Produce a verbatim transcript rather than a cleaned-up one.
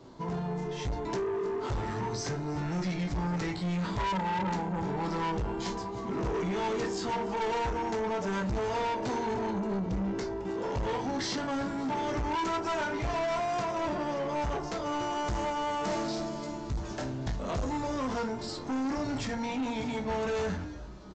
هر روزمون دیوانگی ها داشت، رویای تو بارون و دریا بود، آغوش من بارون و دریا داشت. اما هنوز بارون که میباره